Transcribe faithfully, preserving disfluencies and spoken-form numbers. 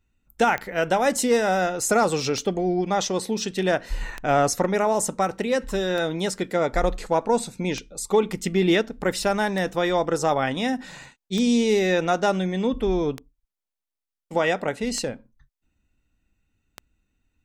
Так, давайте сразу же, чтобы у нашего слушателя сформировался портрет, несколько коротких вопросов. Миш, сколько тебе лет, профессиональное твое образование и на данную минуту твоя профессия?